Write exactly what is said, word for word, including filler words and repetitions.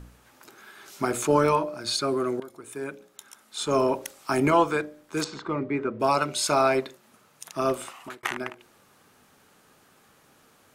My foil, I'm still going to work with it. So I know that this is going to be the bottom side of my connector.